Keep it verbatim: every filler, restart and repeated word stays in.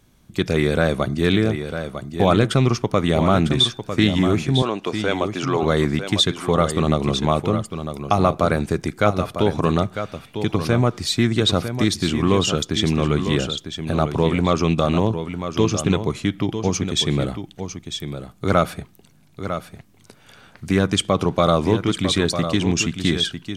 και τα Ιερά Ευαγγέλια, ο Αλέξανδρος Παπαδιαμάντης θίγει όχι μόνο το θέμα της λογαειδικής εκφοράς των αναγνωσμάτων, αλλά παρενθετικά ταυτόχρονα και το θέμα της ίδιας αυτής της γλώσσας της υμνολογίας, ένα πρόβλημα ζωντανό τόσο στην εποχή του όσο και σήμερα. Γράφει. Δια της πατροπαραδότου εκκλησιαστικής μουσικής